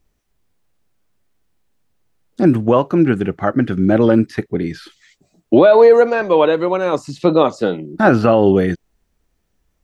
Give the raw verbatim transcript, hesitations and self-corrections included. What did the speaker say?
And welcome to the Department of Metal Antiquities, where we remember what everyone else has forgotten. As always.